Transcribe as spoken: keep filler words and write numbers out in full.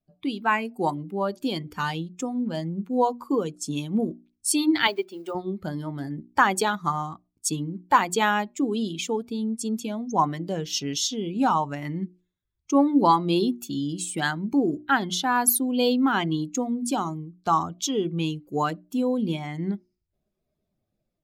对外广播电台中文播客节目。亲爱的听众朋友们，大家好，请大家注意收听今天我们的时事要闻。中国媒体宣布暗杀苏雷曼尼中将导致美国丢脸。